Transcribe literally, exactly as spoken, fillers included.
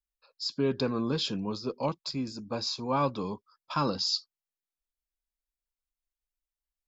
Spared demolition was the Ortiz Basualdo Palace.